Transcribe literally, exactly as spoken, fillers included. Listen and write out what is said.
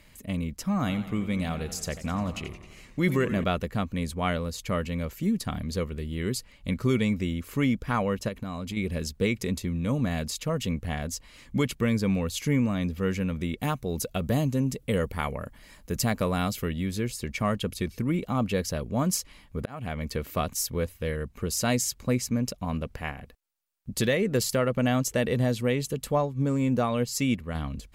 any time proving out its technology. We've written about the company's wireless charging a few times over the years, including the free power technology it has baked into Nomad's charging pads, which brings a more streamlined version of the Apple's abandoned AirPower. The tech allows for users to charge up to three objects at once without having to futz with their precise placement on the pad. Today, the startup announced that it has raised a twelve million dollars seed round.